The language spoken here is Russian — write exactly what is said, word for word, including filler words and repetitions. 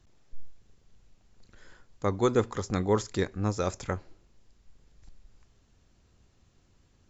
погода в красногорске на завтра